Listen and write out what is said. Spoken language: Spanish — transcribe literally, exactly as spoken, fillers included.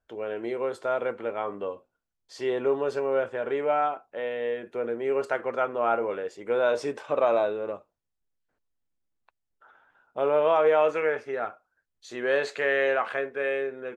tu enemigo está replegando. Si el humo se mueve hacia arriba, eh, tu enemigo está cortando árboles y cosas así todas raras, bro. O luego había otro que decía, si ves que la gente en el